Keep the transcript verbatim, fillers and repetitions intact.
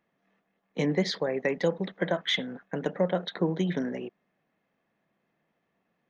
In this way they doubled production and the product cooled evenly.